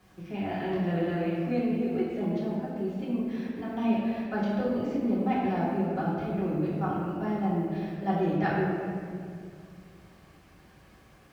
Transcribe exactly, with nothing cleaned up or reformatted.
Lời lời khuyên hữu ích dành cho các thí sinh năm nay ạ. Và chúng tôi cũng xin nhấn mạnh là việc, ờ, thay đổi nguyện vọng ba lần là để tạo điều